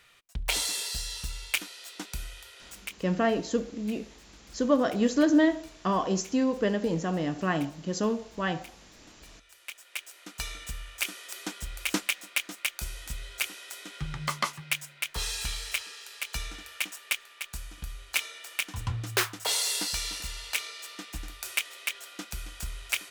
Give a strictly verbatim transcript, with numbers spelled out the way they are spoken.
Can fly sup~ u~ super useless meh? Or it's still benefit in some way ah fly. Okay, so why?